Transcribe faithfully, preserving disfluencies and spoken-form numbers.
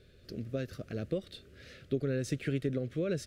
On ne peut pas être à la porte. Donc on a la sécurité de l'emploi, la